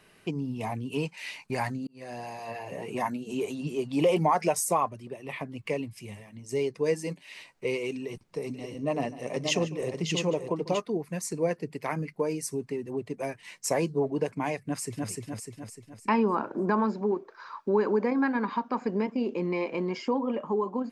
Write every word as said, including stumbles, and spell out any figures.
يعني ايه؟ يعني آه يعني ي- ي- يلاقي المعادله الصعبه دي بقى اللي احنا بنتكلم فيها، يعني ازاي توازن آه، ال- الت- ان إن انا ادي شغل، تدي شغلك كل طاقته، وفي نفس الوقت بتتعامل كويس وت- وتبقى سعيد بوجودك معايا في نفس الفريق. ايوه ده مظبوط. و- ودايما انا حاطه في دماغي ان ان الشغل هو جزء